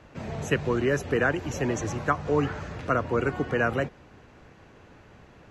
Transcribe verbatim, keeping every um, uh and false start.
se podría esperar y se necesita hoy para poder recuperar la